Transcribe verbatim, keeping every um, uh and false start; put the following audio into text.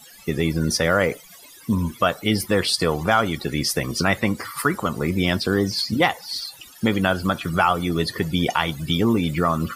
They then say, all right, but is there still value to these things? And I think frequently the answer is yes. Maybe not as much value as could be ideally drawn